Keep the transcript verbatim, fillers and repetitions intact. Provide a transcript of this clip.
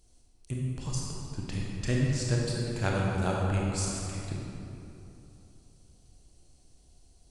Impossible to take ten steps in the cavern without being suffocated.